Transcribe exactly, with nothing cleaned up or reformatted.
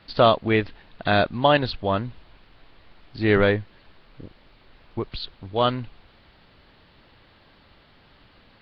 start with uh, minus one, zero, whoops, one,